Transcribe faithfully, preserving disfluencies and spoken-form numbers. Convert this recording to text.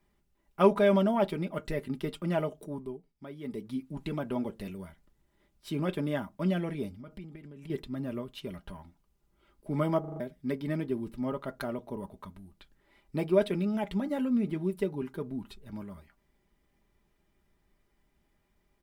Aukayoma nowacho ni otek nikech onyalo kudho mayiende gi ute madongo te lwar. Chieng' nowacho niya, onyalo rieny ma piny bed maliet manyalo chielo tong'. Kuom hawi maber, ne gineno jawuoth moro kakalo korwako kabut. Ne giwacho ni ng'at manyalo miyo jawuoth cha gol kabut emoloyo.